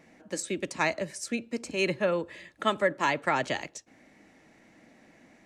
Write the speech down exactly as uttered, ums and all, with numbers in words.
the sweet potato, sweet potato comfort pie project.